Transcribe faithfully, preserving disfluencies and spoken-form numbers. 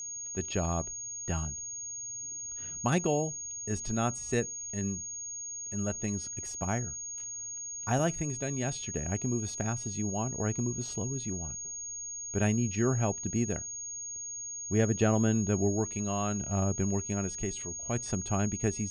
the job done. My goal is to not sit and and let things expire. I like things done yesterday. I can move as fast as you want, or I can move as slow as you want. But I need your help to be there. We have a gentleman that we're working on, uh, been working on his case for quite some time because he's